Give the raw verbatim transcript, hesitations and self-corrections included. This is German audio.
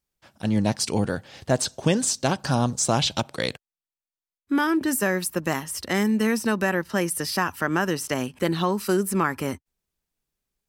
on your next order. That's quince.com slash upgrade. Mom deserves the best, and there's no better place to shop for Mother's Day than Whole Foods Market.